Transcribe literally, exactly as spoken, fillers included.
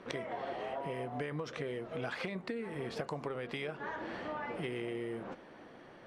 Que, eh, vemos que la gente está comprometida. Eh,